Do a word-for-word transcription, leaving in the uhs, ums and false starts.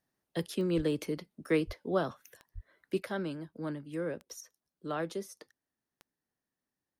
accumulated great wealth, becoming one of Europe's largest